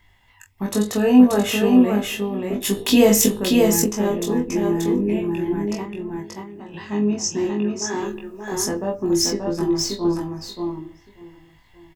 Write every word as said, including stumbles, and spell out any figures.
Watoto wengi wa shule wa shule chukia siku ya Jumatatu, Jumanne, Jumatano, Alhamisi na Ijumaa kwa sababu ni siku za masomo.